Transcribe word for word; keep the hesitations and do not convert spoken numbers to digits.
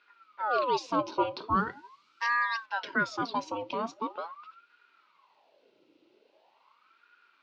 huit cent trente-trois, trois cent soixante-quinze,